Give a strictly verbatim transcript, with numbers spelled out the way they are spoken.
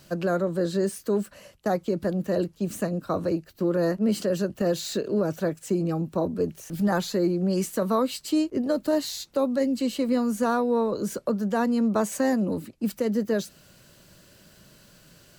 Dla rowerzystów takie pętelki w Sękowej, które myślę, że też uatrakcyjnią pobyt w naszej miejscowości. No też to będzie się wiązało z oddaniem basenów i wtedy też